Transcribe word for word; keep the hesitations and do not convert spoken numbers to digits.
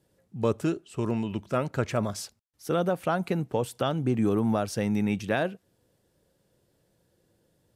Batı sorumluluktan kaçamaz. Sırada Frankenpost'tan bir yorum var sayın dinleyiciler.